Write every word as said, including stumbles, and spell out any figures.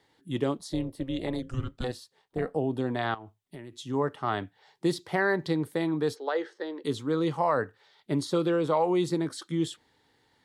You don't seem to be any good at this. They're older now, and it's your time. This parenting thing, this life thing is really hard. And so there is always an excuse.